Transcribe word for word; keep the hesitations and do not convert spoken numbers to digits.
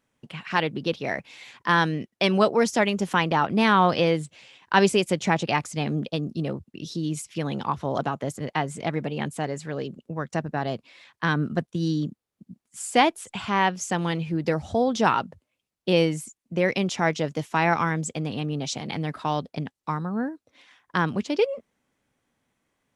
how did we get here? Um, and what we're starting to find out now is, obviously it's a tragic accident, and, and, you know, he's feeling awful about this, as everybody on set is really worked up about it. Um, but the sets have someone who their whole job is they're in charge of the firearms and the ammunition, and they're called an armorer, um, which I didn't